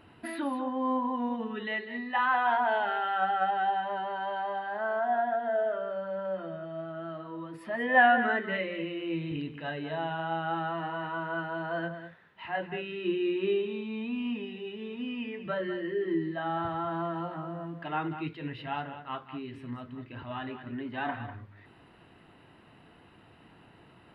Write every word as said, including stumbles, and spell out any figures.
रसूल अल्लाह वसल्लम अलैका या हबीब अल्लाह। कलाम के चंद अशार आपकी समातों के हवाले करने जा रहा हूँ।